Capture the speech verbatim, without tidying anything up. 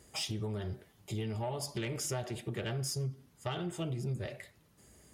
Abschiebungen, die den Horst längsseitig begrenzen, fallen von diesem weg.